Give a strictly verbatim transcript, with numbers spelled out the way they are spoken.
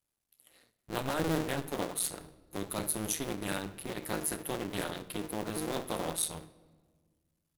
La maglia è bianco-rossa, con calzoncini bianchi e calzettoni bianchi con risvolto rosso.